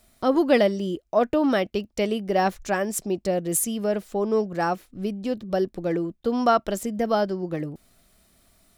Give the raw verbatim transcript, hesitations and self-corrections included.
ಅವುಗಳಲ್ಲಿ automatic telegraph transmitter receiver phonograph ವಿದ್ಯುತ್ ಬಲ್ಪುಗಳು ತುಂಬಾ ಪ್ರಸಿದ್ಧವಾದವುಗಳು